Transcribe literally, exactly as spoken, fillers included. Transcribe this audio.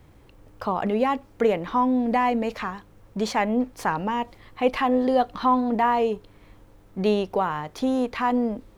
ขออนุญาตเปลี่ยนห้องได้ไหมคะดิฉันสามารถให้ท่านเลือกห้องได้ดีกว่าที่ท่าน